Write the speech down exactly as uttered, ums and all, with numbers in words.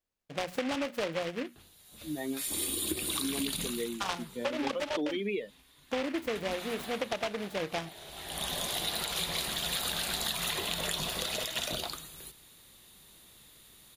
शिमला मिर्च चल जाएगी, शिमला मिर्च चल जाएगी, ठीक है। मेरे पास तोरी भी है, तोरी भी चल जाएगी, इसमें तो पता भी नहीं चलता।